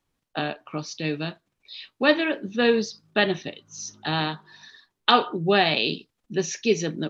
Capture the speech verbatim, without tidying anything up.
uh, crossed over, whether those benefits uh, outweigh the schism that